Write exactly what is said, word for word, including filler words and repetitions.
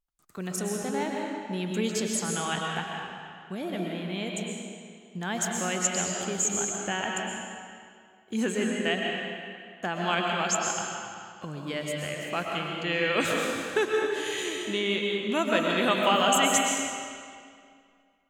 Kun ne suutelee, niin Bridget sanoo, että wait a minute, nice boys don't kiss like that. Ja sitten tää Mark vastaa, oh yes they fucking do. Niin mä menin ihan palasiksi.